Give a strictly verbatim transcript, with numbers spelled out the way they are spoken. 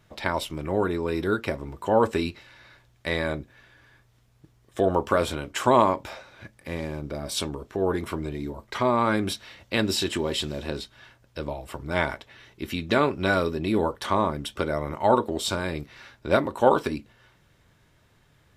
House Minority Leader Kevin McCarthy and former President Trump, and uh, some reporting from the New York Times, and the situation that has evolved from that. If you don't know, the New York Times put out an article saying that McCarthy